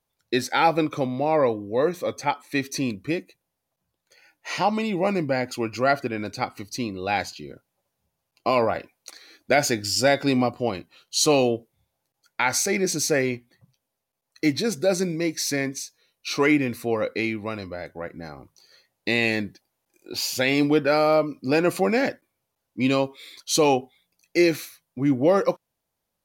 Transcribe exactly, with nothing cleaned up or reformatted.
Is Alvin Kamara worth a top fifteen pick? How many running backs were drafted in the top fifteen last year? All right. That's exactly my point. So I say this to say it just doesn't make sense trading for a running back right now. And same with um, Leonard Fournette, you know. So if we were, okay,